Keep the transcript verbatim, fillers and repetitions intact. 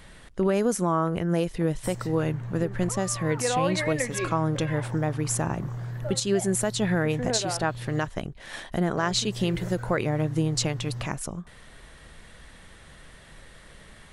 The way was long and lay through a thick wood, where the princess heard strange voices calling to her from every side. But she was in such a hurry that she stopped for nothing, and at last she came to the courtyard of the enchanter's castle.